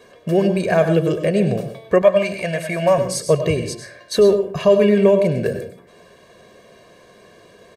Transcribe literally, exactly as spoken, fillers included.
won't be available anymore, probably in a few months or days. So how will you log in then?